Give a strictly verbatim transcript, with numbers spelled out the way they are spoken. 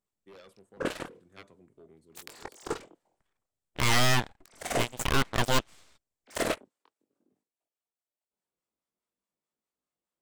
eher erstmal vor den härteren Drogen so los ist. Ja, denke ich auch. Also,